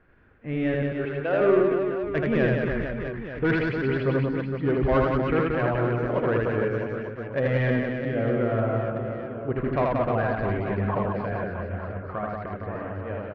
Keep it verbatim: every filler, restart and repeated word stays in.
And there's no, again, there's, there's some you know, parts of the church calendar that celebrate this, and, you know, uh, which we talked about last week, and Holy Saturday, Christ comes down.